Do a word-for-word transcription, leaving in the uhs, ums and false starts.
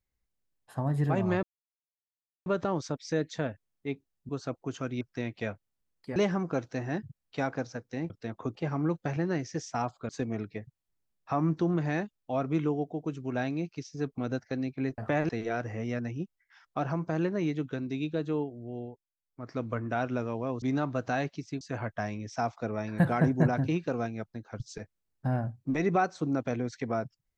समझ रहे भाई हो मैं आप? बताऊं सबसे अच्छा है, एक वो सब कुछ और ये करते हैं क्या, क्या? पहले हम करते हैं, क्या कर सकते हैं करते हैं खुद के हम लोग पहले ना इसे साफ कर से मिलके, हम तुम हैं और भी लोगों को कुछ बुलाएंगे किसी से मदद करने के लिए, पहले तैयार है या नहीं। और हम पहले ना ये जो गंदगी का जो वो मतलब भंडार लगा हुआ है उस बिना बताए किसी से हटाएंगे, साफ करवाएंगे, गाड़ी बुला के ही करवाएंगे अपने खर्च से। हाँ। मेरी बात सुनना पहले उसके बाद।